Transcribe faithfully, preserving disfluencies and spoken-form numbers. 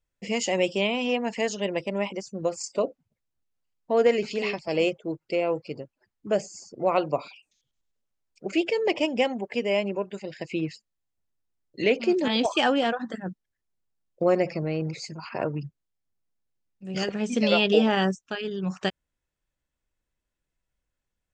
ما فيهاش اماكن، يعني هي ما فيهاش غير مكان واحد اسمه باص ستوب، هو ده اللي فيه اوكي. الحفلات وبتاع وكده، بس وعلى البحر. وفي كام مكان جنبه كده يعني برضو في الخفيف، مم، لكن انا هو. نفسي قوي اروح دهب. وانا كمان نفسي اروحها قوي. بجد بحس ان خطير هي اروحها. ليها ستايل مختلف.